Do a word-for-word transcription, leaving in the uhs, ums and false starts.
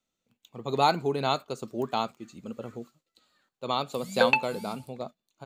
और भगवान भोलेनाथ का सपोर्ट आपके जीवन पर होगा, तमाम समस्याओं का निदान होगा।